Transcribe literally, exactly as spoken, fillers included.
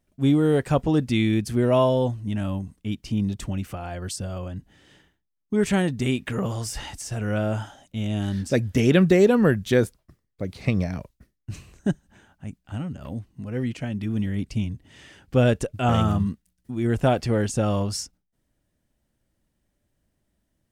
we were a couple of dudes. We were all, you know, eighteen to twenty-five or so. And we were trying to date girls, et cetera. And like date them, date them, or just like hang out? I, I don't know. Whatever you try and do when you're eighteen. But um, we were thought to ourselves,